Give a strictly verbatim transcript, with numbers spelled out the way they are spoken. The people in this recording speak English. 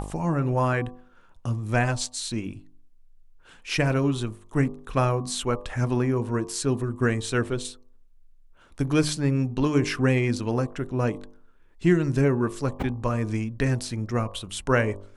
far and wide, a vast sea. Shadows of great clouds swept heavily over its silver-gray surface. The glistening bluish rays of electric light, here and there reflected by the dancing drops of spray,